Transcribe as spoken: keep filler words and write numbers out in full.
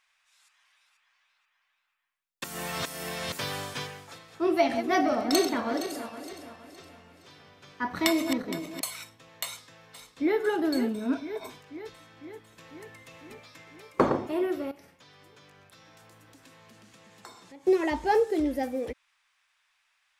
On verse d'abord les carottes, après les concombres, le blanc de l'oignon et le vert. Maintenant la pomme que nous avons